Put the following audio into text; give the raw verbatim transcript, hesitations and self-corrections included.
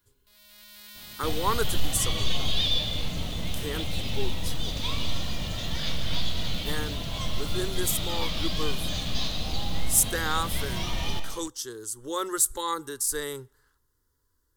I wanted to be someone better. Can people too? And within this small group of staff and coaches, one responded saying,